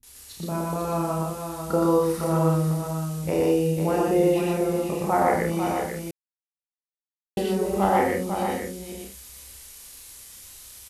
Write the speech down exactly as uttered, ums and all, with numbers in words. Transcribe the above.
mom go from a one bedroom apartment, apartment